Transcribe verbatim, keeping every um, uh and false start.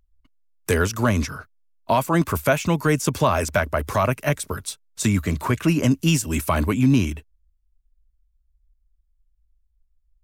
There's Grainger, offering professional-grade supplies backed by product experts so you can quickly and easily find what you need.